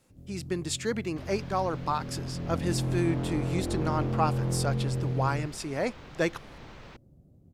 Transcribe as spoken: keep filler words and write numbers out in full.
He's been distributing eight dollar boxes of his food to Houston nonprofits such as the Y M C A. They